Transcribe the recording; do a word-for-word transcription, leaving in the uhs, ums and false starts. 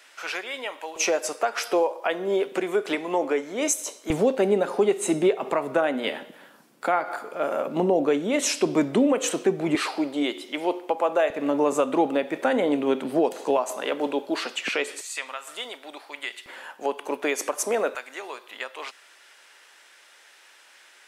К ожирениям получается так, что они привыкли много есть, и вот они находят себе оправдание. Как э, много есть, чтобы думать, что ты будешь худеть. И вот попадает им на глаза дробное питание, они думают, вот, классно, я буду кушать шесть-семь раз в день и буду худеть. Вот крутые спортсмены так делают, я тоже.